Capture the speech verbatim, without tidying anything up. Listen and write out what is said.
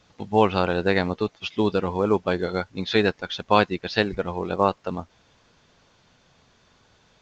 Poolsaarele tegema tutvust Luuderohu elupaigaga ning sõidetakse paadiga Selgerahule vaatama.